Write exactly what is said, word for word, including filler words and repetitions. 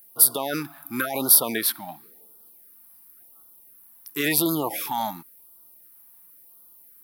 It's done not in Sunday school. It is in your home.